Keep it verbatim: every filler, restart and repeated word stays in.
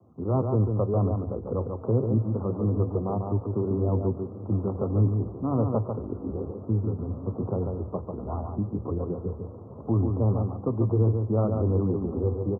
Zatem stawiamy tutaj kropkę i przechodzimy do tematu, który miał być tym zasadniczym. No ale tak to jest, że spotykają się pasjonaci i pojawia się wspólny temat. To dygresja generuje dygresję.